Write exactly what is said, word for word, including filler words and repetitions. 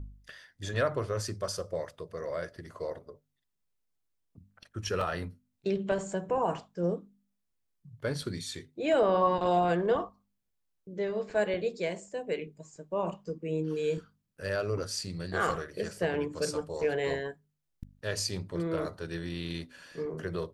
Bisognerà portarsi il passaporto però, eh, ti ricordo. Tu ce l'hai? Il passaporto? Penso di sì. Io no, devo fare richiesta per il passaporto, quindi... E allora sì, meglio fare Ah, questa richiesta è per il passaporto. un'informazione... Eh sì, Mm, importante, devi, mm. credo,